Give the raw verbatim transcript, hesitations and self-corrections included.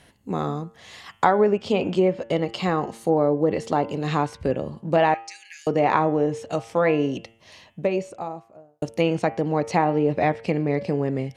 mom. I really can't give an account for what it's like in the hospital, but I do know that I was afraid based off of things like the mortality of African American women.